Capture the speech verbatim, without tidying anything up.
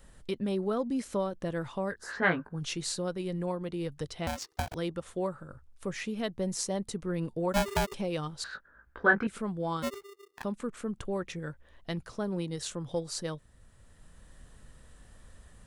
It may well be thought that her heart sank when she saw the enormity of the task that lay before her, for she had been sent to bring order from chaos, plenty from want, comfort from torture, and cleanliness from wholesale